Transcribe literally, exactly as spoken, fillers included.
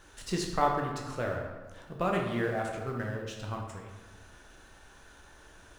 'Tis property to Clara, about a year after her marriage to Humphrey.